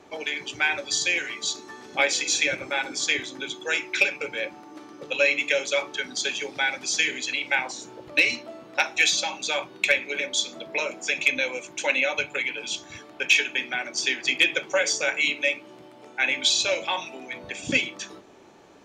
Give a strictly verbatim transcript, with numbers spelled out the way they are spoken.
He was man of the series, I C C and the man of the series, and there's a great clip of it where the lady goes up to him and says, "You're man of the series," and he mouths, "Me?" That just sums up Kane Williamson, the bloke, thinking there were twenty other cricketers that should have been man of the series. He did the press that evening, and he was so humble in defeat